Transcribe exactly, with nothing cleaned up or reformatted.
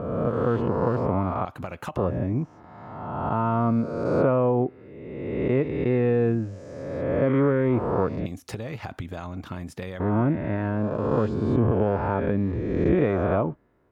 talk about a couple of things. Um, so it is February fourteenth today. Happy Valentine's Day, everyone. And of course, the Super Bowl happened two days ago.